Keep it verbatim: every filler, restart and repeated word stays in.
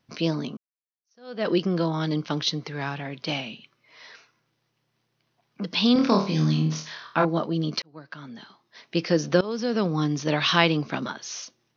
feeling so that we can go on and function throughout our day. The painful feelings are what we need to work on, though, because those are the ones that are hiding from us.